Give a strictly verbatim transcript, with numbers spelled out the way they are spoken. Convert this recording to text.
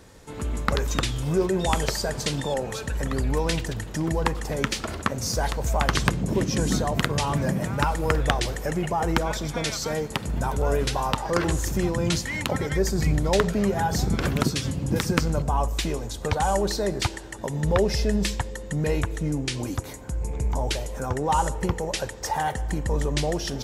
But if you really want to set some goals and you're willing to do what it takes and sacrifice to put yourself around there and not worry about what everybody else is going to say, not worry about hurting feelings. Okay, this is no B S, and this is this isn't about feelings. Because I always say this, emotions make you weak. Okay, and a lot of people attack people's emotions.